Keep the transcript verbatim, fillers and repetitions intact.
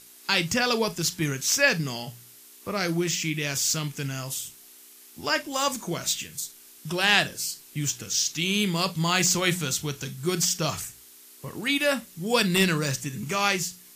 I'd tell her what the spirit said and all, but I wish she'd ask something else. Like love questions. Gladys used to steam up my surface with the good stuff, but Rita wasn't interested in guys.